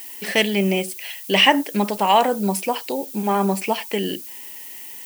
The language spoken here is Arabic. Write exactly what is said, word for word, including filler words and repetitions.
الخير للناس، لحد ما تتعارض مصلحته مع مصلحة ال